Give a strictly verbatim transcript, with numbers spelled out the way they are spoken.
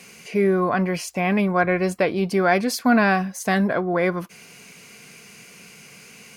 to understanding what it is that you do, I just want to send a wave of